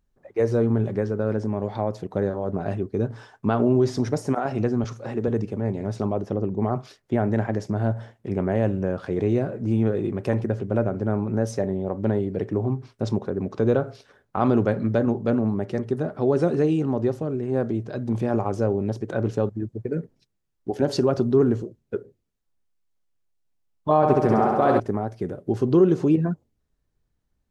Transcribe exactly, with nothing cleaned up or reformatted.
اجازه، يوم الاجازه ده لازم اروح اقعد في القريه واقعد مع اهلي وكده. ما بس مش بس مع اهلي، لازم اشوف اهل بلدي كمان. يعني مثلا بعد صلاه الجمعه في عندنا حاجه اسمها الجمعيه الخيريه دي، مكان كده في البلد عندنا ناس يعني ربنا يبارك لهم، ناس مقتد- مقتدره. عملوا ب- بنوا بنوا مكان كده، هو زي زي المضيفه اللي هي بيتقدم فيها العزاء والناس بتقابل فيها الضيوف وكده. وفي نفس الوقت الدور اللي فوق قاعه اجتماعات، قاعه اجتماعات كده، وفي الدور اللي فوقيها